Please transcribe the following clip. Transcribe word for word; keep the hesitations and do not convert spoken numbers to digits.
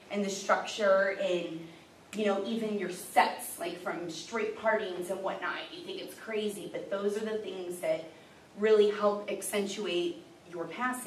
and the structure in, you know, even your sets, like from straight partings and whatnot. You think it's crazy, but those are the things that really help accentuate your passing.